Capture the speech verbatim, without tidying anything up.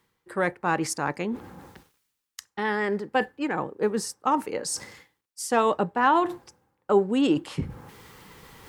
correct body stocking. And, but, you know, it was obvious. So about a week